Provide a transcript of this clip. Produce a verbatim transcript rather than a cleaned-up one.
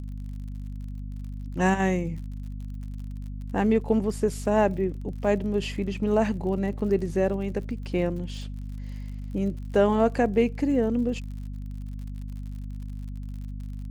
Ai, amigo, como você sabe, o pai dos meus filhos me largou, né, quando eles eram ainda pequenos. Então eu acabei criando meus